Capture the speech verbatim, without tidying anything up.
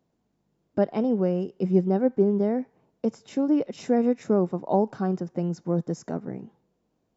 But anyway, if you've never been there, it's truly a treasure trove of all kinds of things worth discovering.